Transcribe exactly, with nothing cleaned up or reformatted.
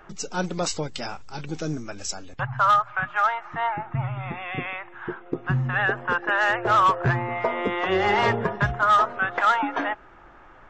አንድ ማስታወቂያ አድምጠን እንመለሳለን።